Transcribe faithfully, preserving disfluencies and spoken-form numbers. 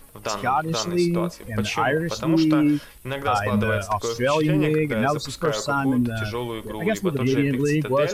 в, дан, в данной ситуации. Почему? Потому что иногда складывается такое впечатление, когда я запускаю какую-то тяжелую игру, либо тот же Apex си ти ти,